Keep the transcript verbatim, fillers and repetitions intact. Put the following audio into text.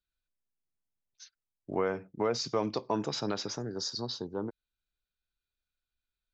Ouais, ouais, c'est pas en même temps, en même temps, c'est un assassin. Les assassins, c'est jamais.